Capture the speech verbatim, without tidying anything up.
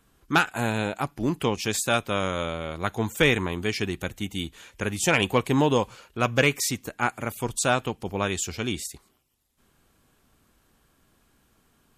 Ma eh, appunto c'è stata la conferma invece dei partiti tradizionali. In qualche modo la Brexit ha rafforzato popolari e socialisti.